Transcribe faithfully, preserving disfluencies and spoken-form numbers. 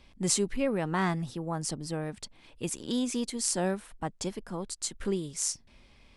The superior man, he once observed, is easy to serve but difficult to please.